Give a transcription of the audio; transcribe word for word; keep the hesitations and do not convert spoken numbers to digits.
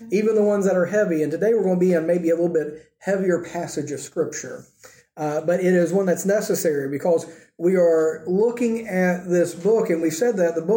even the ones that are heavy. And today we're going to be on maybe a little bit heavier passage of Scripture. Uh, but it is one that's necessary because we are looking at this book, and we said that the book